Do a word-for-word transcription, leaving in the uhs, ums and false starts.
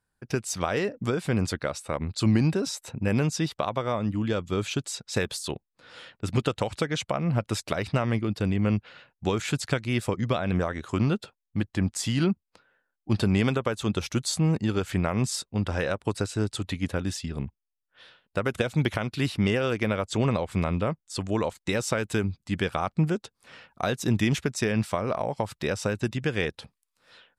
heute zwei Wölfinnen zu Gast haben. Zumindest nennen sich Barbara und Julia Wolfschütz selbst so. Das Mutter-Tochter-Gespann hat das gleichnamige Unternehmen Wolfschütz K G vor über einem Jahr gegründet, mit dem Ziel, Unternehmen dabei zu unterstützen, ihre Finanz- und H R-Prozesse zu digitalisieren. Dabei treffen bekanntlich mehrere Generationen aufeinander, sowohl auf der Seite, die beraten wird, als in dem speziellen Fall auch auf der Seite, die berät.